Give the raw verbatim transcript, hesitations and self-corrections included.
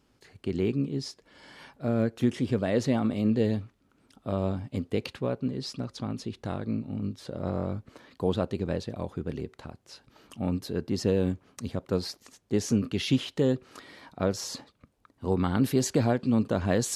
gelegen ist, äh, glücklicherweise am Ende äh, entdeckt worden ist nach zwanzig Tagen und äh, großartigerweise auch überlebt hat. Und äh, diese, ich habe das dessen Geschichte als Roman festgehalten und da heißt